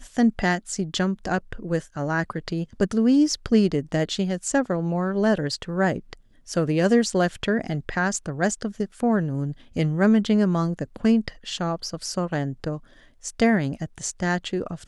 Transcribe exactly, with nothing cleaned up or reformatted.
Beth and Patsy jumped up with alacrity, but Louise pleaded that she had several more letters to write. So the others left her and passed the rest of the forenoon in rummaging among the quaint shops of Sorrento, staring at the statue of